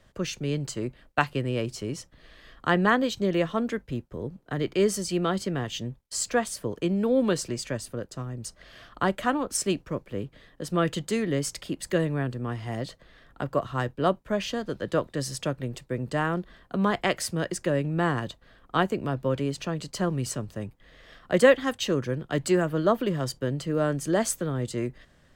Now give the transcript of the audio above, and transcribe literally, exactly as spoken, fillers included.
pushed me into back in the eighties. I manage nearly one hundred people, and it is, as you might imagine, stressful, enormously stressful at times. I cannot sleep properly as my to-do list keeps going round in my head. I've got high blood pressure that the doctors are struggling to bring down, and my eczema is going mad. I think my body is trying to tell me something. I don't have children. I do have a lovely husband who earns less than I do,